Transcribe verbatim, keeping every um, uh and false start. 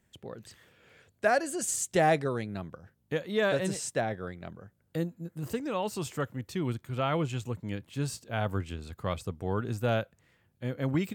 sports. That is a staggering number. Yeah, yeah, that's and, a staggering number. And the thing that also struck me too was because I was just looking at just averages across the board is that, and, and we